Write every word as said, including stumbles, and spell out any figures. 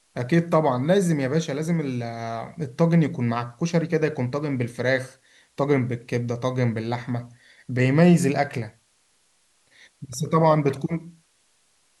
اكيد طبعا لازم يا باشا، لازم ال- الطاجن يكون مع الكشري كده، يكون طاجن بالفراخ، طاجن بالكبده، طاجن باللحمه، بيميز الاكله. بس طبعا بتكون